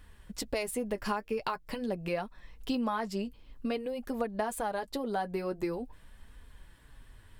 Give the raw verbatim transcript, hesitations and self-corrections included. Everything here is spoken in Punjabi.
ਚ ਪੈਸੇ ਦਿਖਾ ਕੇ ਆਖਣ ਲੱਗਿਆ ਕੀ ਮਾਂ ਜੀ, ਮੈਨੂੰ ਇੱਕ ਵੱਡਾ ਸਾਰਾ ਝੋਲਾ ਦਿਓ ਦਿਓ.